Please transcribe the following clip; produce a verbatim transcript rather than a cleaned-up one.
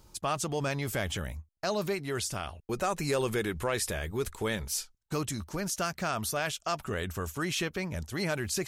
Responsible manufacturing. Elevate your style without the elevated price tag with Quince. Go to quince.com slash upgrade for free shipping and three sixty-five